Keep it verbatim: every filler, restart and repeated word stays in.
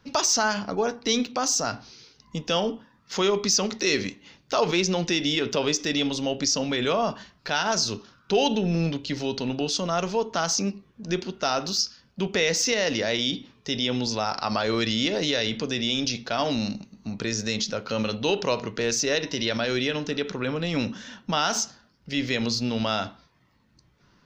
passar, agora tem que passar. Então, foi a opção que teve. Talvez não teria, talvez teríamos uma opção melhor caso todo mundo que votou no Bolsonaro votasse em deputados do P S L. Aí teríamos lá a maioria e aí poderia indicar um, um presidente da Câmara do próprio P S L, teria a maioria, não teria problema nenhum. Mas vivemos numa